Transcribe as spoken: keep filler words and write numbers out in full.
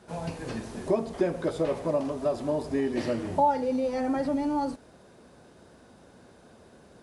Quanto tempo que a senhora ficou nas mãos deles ali? Olha, ele era mais ou menos umas